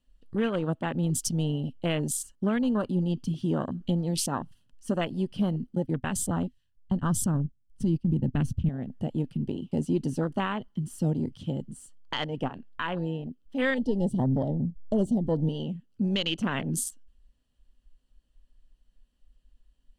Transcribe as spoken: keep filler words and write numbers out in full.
Really what that means to me is learning what you need to heal in yourself so that you can live your best life and also so you can be the best parent that you can be, because you deserve that and so do your kids. And again, I mean, parenting is humbling. It has humbled me many times.